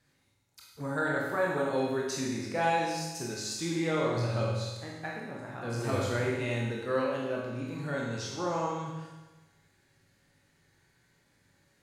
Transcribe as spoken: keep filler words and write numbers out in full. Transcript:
where her and her friend went over to these guys, to the studio, or was it a house? I, I think it was a house. It was a house, right? And the girl ended up leaving her in this room.